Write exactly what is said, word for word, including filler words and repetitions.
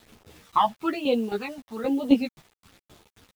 அப்படி என் மகன் புறமுதுகிட்டு